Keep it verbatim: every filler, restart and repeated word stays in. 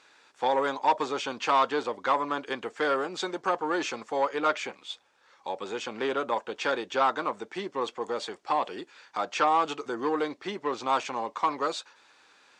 following opposition charges of government interference in the preparation for elections. Opposition leader Doctor Cheddi Jagan of the People's Progressive Party had charged the ruling People's National Congress